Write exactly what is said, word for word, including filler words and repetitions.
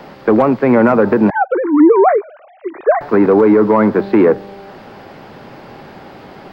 the one thing or another didn't happen exactly the way you're going to see it,